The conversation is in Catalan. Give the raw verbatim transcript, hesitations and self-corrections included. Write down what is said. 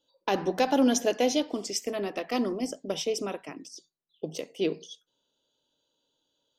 Advocar per una estratègia consistent en atacar només vaixells mercants, objectius.